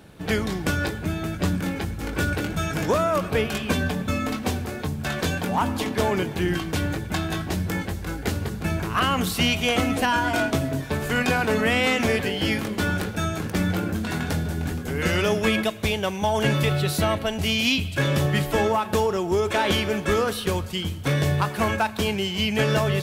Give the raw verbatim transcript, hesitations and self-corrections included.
Do. Whoa, babe, what you gonna do? I'm sick and tired fooling around with you. Well, I wake up in the morning, get you something to eat. Before I go to work, I even brush your teeth. I come back in the evening, Lord, you